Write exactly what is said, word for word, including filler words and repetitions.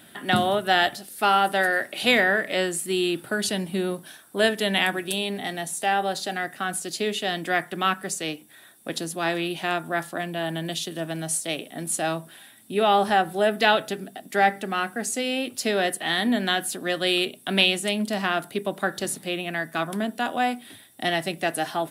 know that Father Hare is the person who lived in Aberdeen and established in our Constitution direct democracy, which is why we have referenda and initiative in the state. And so you all have lived out direct democracy to its end, and that's really amazing to have people participating in our government that way. And I think that's a healthy